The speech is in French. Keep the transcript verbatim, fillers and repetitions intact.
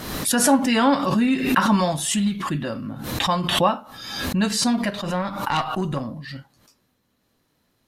soixante et un rue Armand Sully Prudhomme, trente-trois, neuf cent quatre-vingts à Audange.